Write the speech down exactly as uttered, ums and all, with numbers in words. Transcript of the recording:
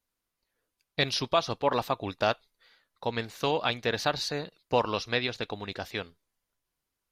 En su paso por la facultad, comenzó a interesarse por los medios de comunicación.